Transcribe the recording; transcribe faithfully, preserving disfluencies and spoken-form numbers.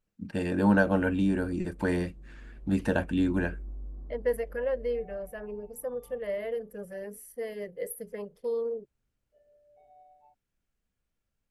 de, de una con los libros y después viste las películas. Empecé con los libros, a mí me gusta mucho leer, entonces eh, Stephen King